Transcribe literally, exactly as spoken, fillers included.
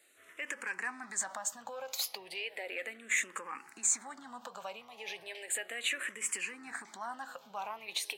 Это программа «Безопасный город», в студии Дарья Данющенкова. И сегодня мы поговорим о ежедневных задачах, достижениях и планах барановичских